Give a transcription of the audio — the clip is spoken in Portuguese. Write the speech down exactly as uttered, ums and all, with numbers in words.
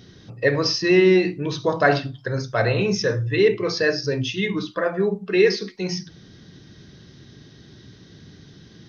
é você, nos portais de transparência, ver processos antigos para ver o preço que tem sido